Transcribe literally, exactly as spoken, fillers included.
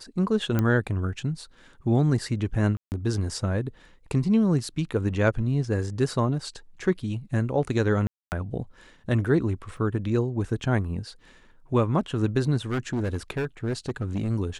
English and American merchants, who only see Japan from the business side, continually speak of the Japanese as dishonest, tricky, and altogether unreliable, and greatly prefer to deal with the Chinese, who have much of the business virtue that is characteristic of the English